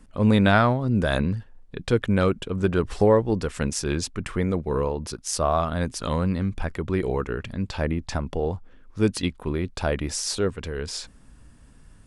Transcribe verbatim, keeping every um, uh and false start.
Only now and then it took note of the deplorable differences between the worlds it saw in its own impeccably ordered and tidy temple with its equally tidy servitors.